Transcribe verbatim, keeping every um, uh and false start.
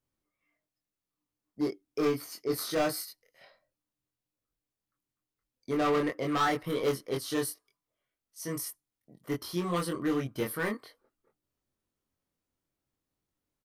it, it's it's just, you know, in in my opinion, it's it's just, since the team wasn't really different,